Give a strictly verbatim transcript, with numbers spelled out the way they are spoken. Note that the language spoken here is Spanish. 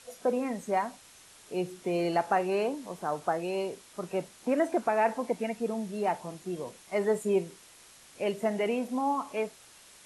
experiencia, este, la pagué, o sea, o pagué, porque tienes que pagar porque tiene que ir un guía contigo. Es decir, el senderismo es